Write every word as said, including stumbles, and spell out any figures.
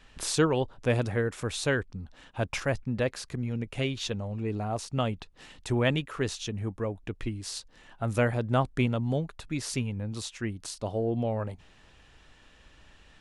Cyril, they had heard for certain, had threatened excommunication only last night to any Christian who broke the peace, and there had not been a monk to be seen in the streets the whole morning.